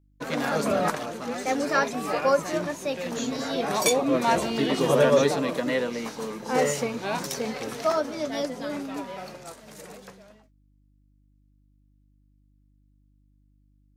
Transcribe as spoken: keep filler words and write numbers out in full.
Der muss auch die Goldführersäcke hier nach oben machen. Die liggen voor nooit zo'n kaneren liggen. Ah, sim. Sim.